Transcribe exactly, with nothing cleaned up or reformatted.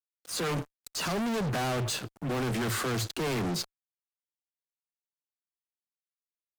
So tell me about one of your first games.